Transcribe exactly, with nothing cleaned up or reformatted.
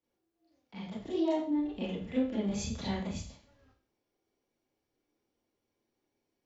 Это приятно, я люблю приносить радость.